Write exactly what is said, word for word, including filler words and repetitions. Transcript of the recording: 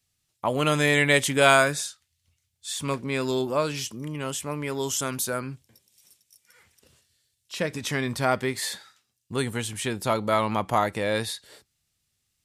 I went on the internet, you guys. Smoked me a little, I was just, you know, smoked me a little something, something. Checked the trending topics. Looking for some shit to talk about on my podcast.